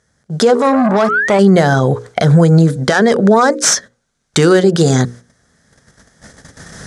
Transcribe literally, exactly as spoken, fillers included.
Give them what they know, and when you've done it once, do it again.